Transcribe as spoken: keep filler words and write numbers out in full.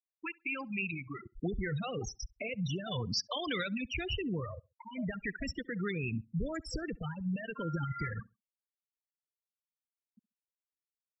Whitfield Media Group, with your hosts, Ed Jones, owner of Nutrition World, and Doctor Christopher Green, board-certified medical doctor.